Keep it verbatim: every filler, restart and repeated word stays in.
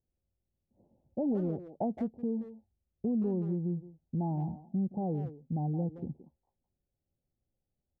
E nwere ọtụtụ ụlọ oriri na nkwari na Lekki.